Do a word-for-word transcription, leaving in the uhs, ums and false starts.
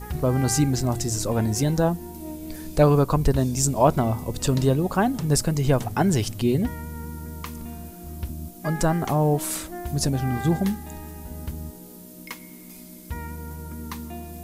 Bei Windows sieben ist noch dieses Organisieren da. Darüber kommt ihr dann in diesen Ordner Option Dialog rein. Und jetzt könnt ihr hier auf Ansicht gehen. Und dann auf... müsst ihr mir schon suchen.